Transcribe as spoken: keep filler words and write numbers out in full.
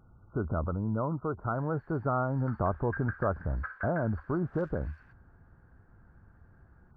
a company known for timeless design and thoughtful construction and free shipping.